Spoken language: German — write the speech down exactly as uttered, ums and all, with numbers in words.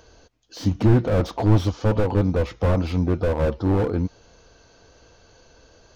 Sie gilt als große Förderin der spanischen Literatur in